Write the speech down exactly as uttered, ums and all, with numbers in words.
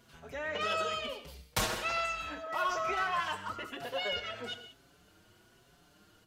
Okay. Oh God!